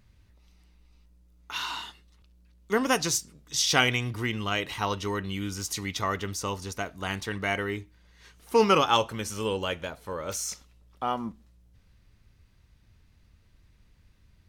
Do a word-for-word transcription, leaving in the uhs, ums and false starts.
Remember that just shining green light Hal Jordan uses to recharge himself? Just that lantern battery? Full Metal Alchemist is a little like that for us. Um...